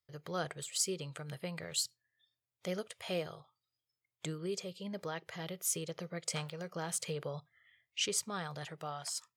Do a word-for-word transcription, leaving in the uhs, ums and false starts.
The blood was receding from the fingers. They looked pale. Duly taking the black padded seat at the rectangular glass table, she smiled at her boss.